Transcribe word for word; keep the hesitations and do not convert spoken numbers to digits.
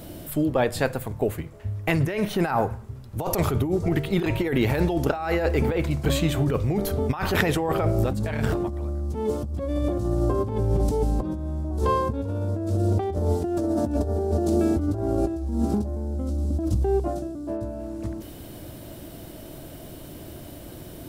voel bij het zetten van koffie. En denk je nou, wat een gedoe, moet ik iedere keer die hendel draaien, ik weet niet precies hoe dat moet. Maak je geen zorgen, dat is erg gemakkelijk.